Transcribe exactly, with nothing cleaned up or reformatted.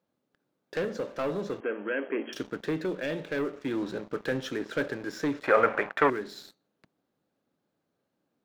Tens of thousands of them rampage to potato and carrot fields and potentially threaten the safety of Olympic tourists.